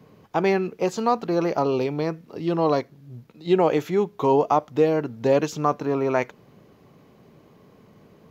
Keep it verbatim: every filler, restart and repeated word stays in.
I mean, it's not really a limit, you know, like, you know, if you go up there, there is not really like